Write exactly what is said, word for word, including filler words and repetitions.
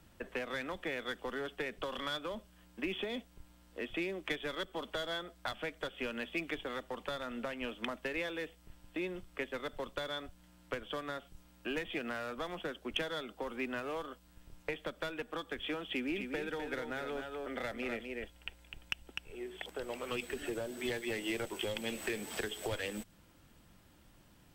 terreno que recorrió este tornado, dice, eh, sin que se reportaran afectaciones, sin que se reportaran daños materiales, sin que se reportaran personas lesionadas. Vamos a escuchar al coordinador estatal de Protección Civil, Civil Pedro, Pedro Granados, Granados Ramírez. Ramírez. Es un fenómeno ahí que se da el día de ayer aproximadamente en tres cuarenta.